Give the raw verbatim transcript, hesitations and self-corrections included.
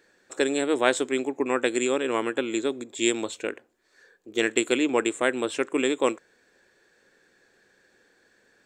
करेंगे यहाँ पे Y supreme court could not agree on environmental release of GM mustard, genetically modified mustard को लेकर